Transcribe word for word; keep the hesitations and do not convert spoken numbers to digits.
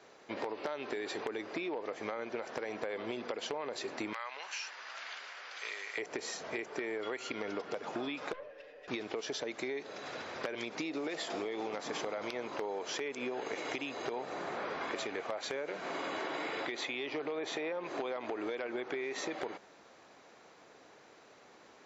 importante de ese colectivo, aproximadamente unas treinta mil personas estimamos. Este, este régimen los perjudica y entonces hay que permitirles luego un asesoramiento serio, escrito, que se les va a hacer, que si ellos lo desean puedan volver al B P S porque